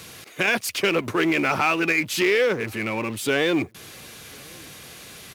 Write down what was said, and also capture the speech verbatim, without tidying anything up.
That's gonna bring in a holiday cheer, if you know what I'm saying.